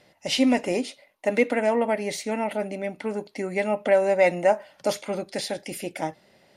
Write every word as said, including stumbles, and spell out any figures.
Així mateix, també preveu la variació en el rendiment productiu i en el preu de venda dels productes certificats.